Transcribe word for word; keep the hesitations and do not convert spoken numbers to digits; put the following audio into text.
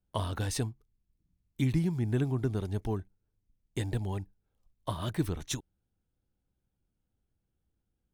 ആകാശം ഇടിയും മിന്നലും കൊണ്ട് നിറഞ്ഞപ്പോൾ എന്റെ മോൻ ആകെ വിറച്ചു.